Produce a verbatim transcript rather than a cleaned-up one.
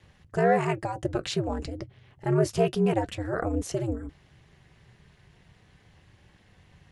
Clara had got the book she wanted and was taking it up to her own sitting room.